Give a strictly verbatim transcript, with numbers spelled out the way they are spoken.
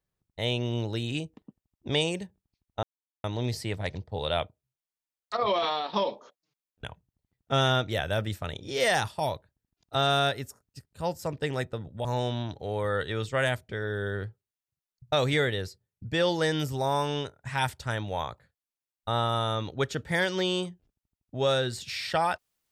Ang Lee made. Um, let me see if I can pull it up. Oh, uh, Hulk. No. Um, yeah, that'd be funny. Yeah, Hulk. Uh, it's called something like The Home, or it was right after. Oh, here it is. Bill Lynn's Long Halftime Walk, um, which apparently was shot